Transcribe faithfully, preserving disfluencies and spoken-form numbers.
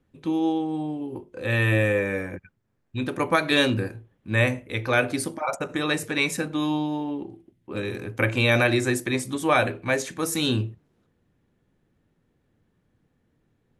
muito, é, muita propaganda, né? É claro que isso passa pela experiência do, para quem analisa a experiência do usuário, mas tipo assim,